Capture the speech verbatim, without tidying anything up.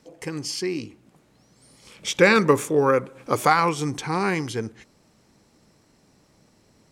can see. Stand before it a thousand times and